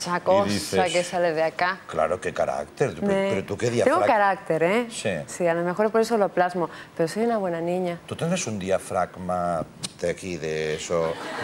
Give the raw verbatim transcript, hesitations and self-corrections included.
Esa cosa dices, que sale de acá. Claro, qué carácter. Pero, de... pero tú qué diafragma... Tengo carácter, ¿eh? Sí. Sí, a lo mejor por eso lo plasmo. Pero soy una buena niña. Tú tienes un diafragma de aquí, de eso...